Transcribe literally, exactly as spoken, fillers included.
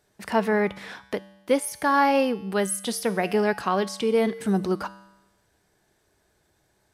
I've covered, but this guy was just a regular college student from a blue collar